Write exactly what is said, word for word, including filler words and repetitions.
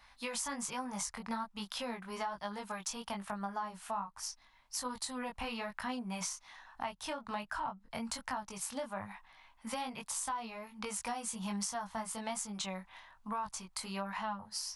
Your son's illness could not be cured without a liver taken from a live fox. So to repay your kindness, I killed my cub and took out its liver. Then its sire, disguising himself as a messenger, brought it to your house.